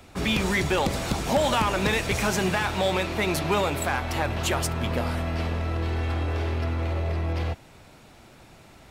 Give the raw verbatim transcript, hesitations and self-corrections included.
Be rebuilt. Hold on a minute, because in that moment, things will in fact have just begun.